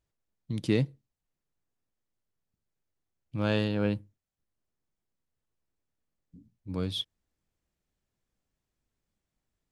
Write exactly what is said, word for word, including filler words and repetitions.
Ok. Ouais, ouais. Ouais,